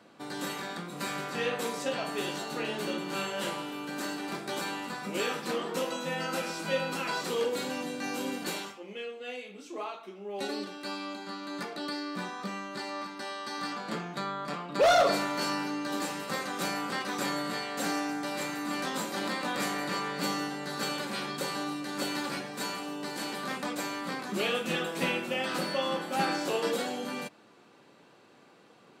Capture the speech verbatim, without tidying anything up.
Devil's toughest friend of mine. Welcome on down and spare my soul. My middle name is rock and roll. Well, just came down and bought my soul.